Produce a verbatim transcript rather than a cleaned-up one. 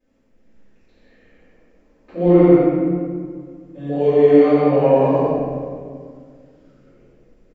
поль мориа